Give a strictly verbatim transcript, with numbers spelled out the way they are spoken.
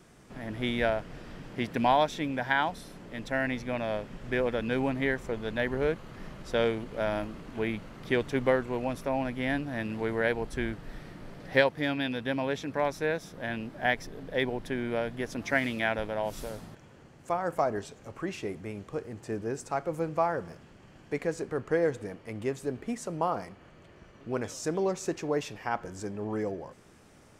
And he uh, he's demolishing the house. In turn, he's going to build a new one here for the neighborhood. So um, we killed two birds with one stone again, and we were able to help him in the demolition process and able to uh, get some training out of it also. Firefighters appreciate being put into this type of environment because it prepares them and gives them peace of mind when a similar situation happens in the real world.